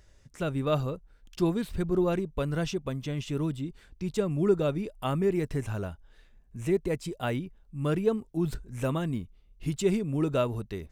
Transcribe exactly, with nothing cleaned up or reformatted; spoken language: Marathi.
चा विवाह चोवीस फेब्रुवारी पंधराशे पंचाऐंशी रोजी तिच्या मूळ गावी आमेर येथे झाला, जे त्याची आई मरियम उझ जमानी हिचेही मूळ गाव होते.